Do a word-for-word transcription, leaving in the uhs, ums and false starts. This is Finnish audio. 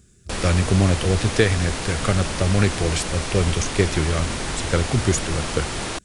Tai niin kuin monet ovat jo tehneet, kannattaa monipuolistaa toimitusketjujaan sikäli kun pystyvät.